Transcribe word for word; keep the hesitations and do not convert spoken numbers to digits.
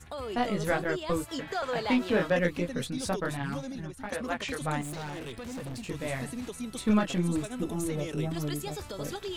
That is rather opposed. I think you had better give her some supper now, and a private lecture by and by, said Mister Bear. Too much amused will only make the young lady less